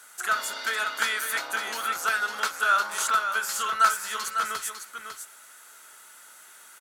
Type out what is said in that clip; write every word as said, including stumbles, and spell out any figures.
Das ganze B R B fickt im Rudel seine Mutter. Die Schlampe ist so nass, die Jungs benutzt.